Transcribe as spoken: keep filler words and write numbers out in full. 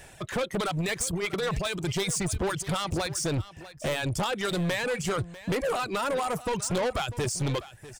Cook coming up next week. They're going to play with the J C Sports Complex. And, and Todd, you're the manager. Maybe not, not a lot of folks know about this. In the,